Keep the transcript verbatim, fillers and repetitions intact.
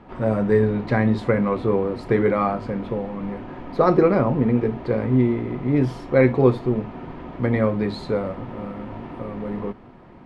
Uh, there's a Chinese friend also stay with us and so on. Yeah. So until now, meaning that uh, he, he is very close to many of these uh, uh,